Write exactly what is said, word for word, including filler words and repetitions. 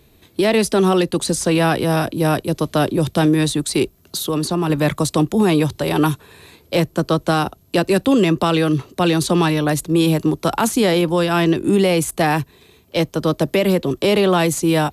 Järjestön hallituksessa ja, ja, ja, ja tota, johtaa myös yksi Suomen somaliverkoston puheenjohtajana, että tota, ja, ja tunnen paljon, paljon somalialaiset miehet, mutta asia ei voi aina yleistää, että tota, perheet on erilaisia